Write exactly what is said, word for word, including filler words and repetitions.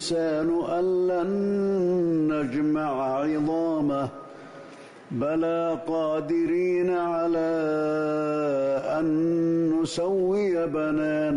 الإنسان أن لن نجمع عظامه بلى قادرين على أن نسوي بنانه